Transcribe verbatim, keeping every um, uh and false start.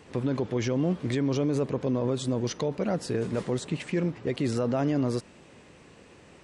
pewnego poziomu, gdzie możemy zaproponować znowuż kooperację dla polskich firm, jakieś zadania na zasadzie